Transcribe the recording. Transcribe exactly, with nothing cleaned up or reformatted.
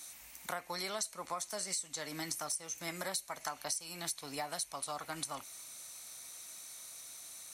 Recollir les propostes i suggeriments dels seus membres per tal que siguin estudiades pels òrgans del